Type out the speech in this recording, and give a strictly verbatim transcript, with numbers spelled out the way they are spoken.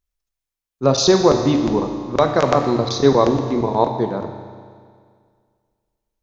La seua vídua va acabar la seva última òpera.